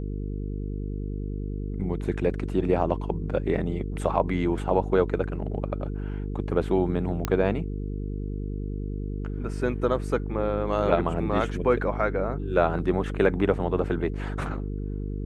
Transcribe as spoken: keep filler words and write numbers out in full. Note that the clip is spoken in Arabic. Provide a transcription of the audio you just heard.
موتوسيكلات كتير ليها علاقة ب يعني صحابي وصحاب اخويا وكده كانوا آه، كنت بسوق منهم وكده يعني. بس انت نفسك ما لا ما معكش عنديش معكش موت... بايك او حاجه، ها؟ لا عندي مشكلة كبيرة في الموضوع ده في البيت.